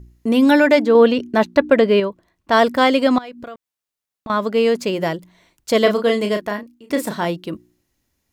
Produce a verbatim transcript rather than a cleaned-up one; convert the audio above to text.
നിങ്ങളുടെ ജോലി നഷ്ടപ്പെടുകയോ താൽക്കാലികമായി പ്രവർത്തനരഹിതമാവുകയോ ചെയ്താൽ ചെലവുകൾ നികത്താൻ ഇത് സഹായിക്കും.